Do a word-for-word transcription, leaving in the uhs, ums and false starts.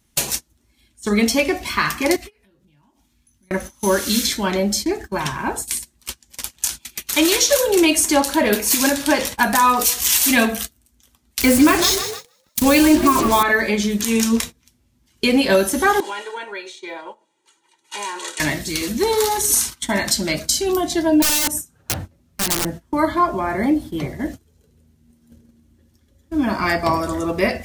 So we're going to take a packet of the oatmeal. We're going to pour each one into a glass. And usually when you make stale-cut oats, you want to put about, you know, as much boiling hot water as you do in the oats, about a one to one ratio. And we're going to do this. Try not to make too much of a mess. And I'm going to pour hot water in here. I'm going to eyeball it a little bit.